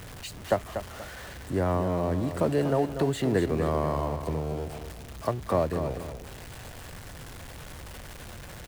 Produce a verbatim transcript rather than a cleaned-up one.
知った。いやー、いい加減治ってほしいんだけどな、このアンカーでの